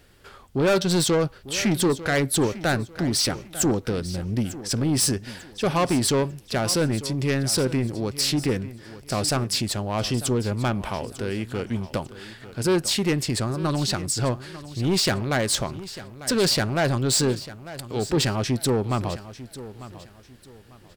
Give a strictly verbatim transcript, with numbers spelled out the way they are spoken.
我要就是说去做该做但不想做的能力。什么意思？就好比说，假设你今天设定我七点早上起床，我要去做一个慢跑的一个运动，可是七点起床闹钟响之后，你想赖床，这个想赖床就是我不想要去做慢跑。